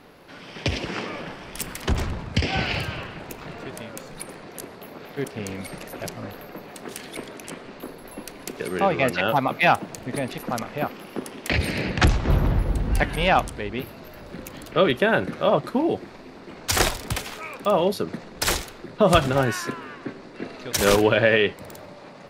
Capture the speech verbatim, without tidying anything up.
Two teams. Two teams, definitely. Get ready oh, you're gonna check climb up here. You're gonna check climb up here. Check me out, baby. Oh, you can. Oh, cool. Oh, awesome. Oh, nice. No way.